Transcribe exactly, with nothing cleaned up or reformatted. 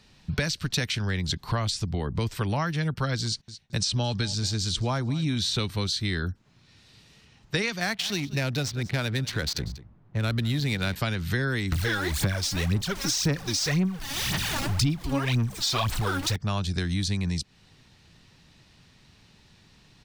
Best protection ratings across the board, both for large enterprises and small businesses, is why we use Sophos here. They have actually now done something kind of interesting, and I've been using it, and I find it very, very fascinating. They took the, sa the same deep learning software technology they're using in these